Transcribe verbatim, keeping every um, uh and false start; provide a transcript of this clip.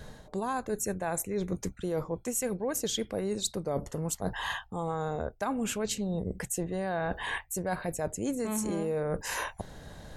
плату тебе даст, лишь бы ты приехал. Ты всех бросишь и поедешь туда, потому что э, там уж очень к тебе, тебя хотят видеть, угу. и